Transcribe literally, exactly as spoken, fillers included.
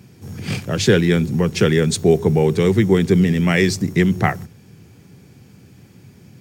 uh, Shelley and what Shelley and spoke about, or if we're going to minimize the impact